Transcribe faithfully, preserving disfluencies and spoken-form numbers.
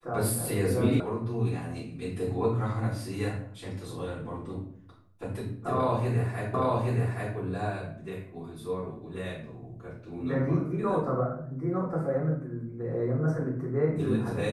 بس يا زميلي برضه يعني انت جواك راحة نفسية عشان انت صغير برضه، فانت بتبقى اه واخد الحياة اه واخد الحياة كلها بضحك وهزار ولعب وكرتون ده دي وكورة دي كده. نقطة بقى، دي نقطة في أيام ال- أيام مثلا الابتدائي والحاجات الابتدائي